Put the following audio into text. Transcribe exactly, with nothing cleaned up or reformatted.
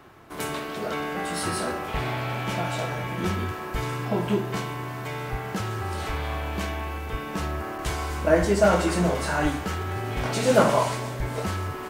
就是这画下来的厚度。来介绍集成筒差异。集成筒哦，